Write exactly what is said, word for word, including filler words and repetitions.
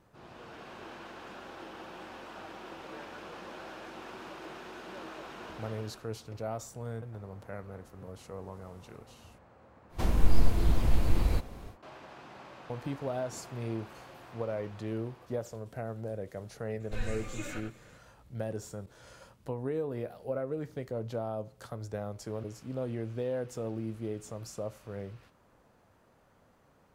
My name is Christian Jocelyn, and I'm a paramedic for North Shore Long Island Jewish. When people ask me what I do, yes, I'm a paramedic. I'm trained in emergency medicine. But really, what I really think our job comes down to is, you know, you're there to alleviate some suffering.